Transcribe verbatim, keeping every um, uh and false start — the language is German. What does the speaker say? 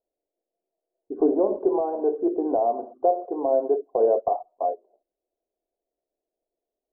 Die Fusionsgemeinde führt den Namen Stadtgemeinde Feuerbach weiter.